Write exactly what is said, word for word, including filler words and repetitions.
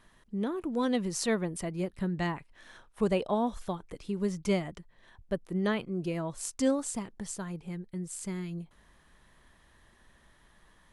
Not one of his servants had yet come back, for they all thought that he was dead, but the nightingale still sat beside him and sang.